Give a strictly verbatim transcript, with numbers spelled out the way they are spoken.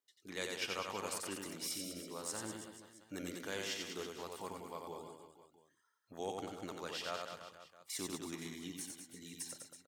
глядя широко раскрытыми синими глазами на мелькающие вдоль платформы вагоны. В окнах, на площадках, всюду были лица, лица.